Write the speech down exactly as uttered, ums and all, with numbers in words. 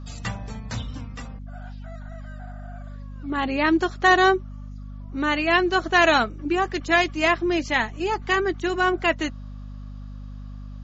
مریم دخترم، مریم دخترم، بیا که چایت یخ میشه. یک کم چوبم کتت.